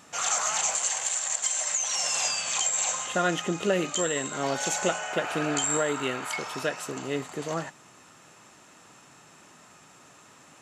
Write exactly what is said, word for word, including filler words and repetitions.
Challenge complete, brilliant. Oh, I was just collecting radiance, which was excellent news because I